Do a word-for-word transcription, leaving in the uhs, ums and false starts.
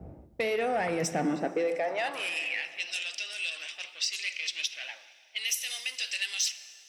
pero ahí estamos, a pie de cañón y haciéndolo todo lo mejor posible, que es nuestra labor. En este momento tenemos